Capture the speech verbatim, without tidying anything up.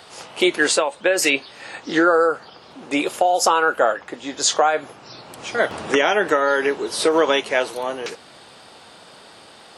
keep yourself busy. You're the Falls Honor Guard. Could you describe? Sure. The Honor Guard, it was, Silver Lake has one.